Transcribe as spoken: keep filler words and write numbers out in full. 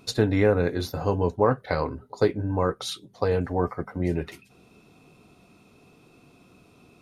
West Indiana is the home of Marktown, Clayton Mark's planned worker community.